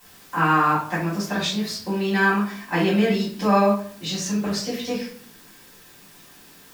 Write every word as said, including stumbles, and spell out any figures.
A tak na to strašně vzpomínám a je mi líto, že jsem prostě v těch